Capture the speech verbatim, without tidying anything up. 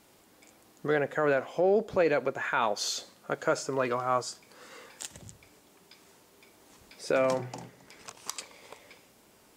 We're going to cover that whole plate up with a house, a custom Lego house. So